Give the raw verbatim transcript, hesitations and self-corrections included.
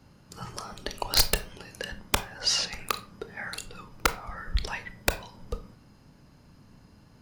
The landing was dimly lit by a single bare low-power light bulb.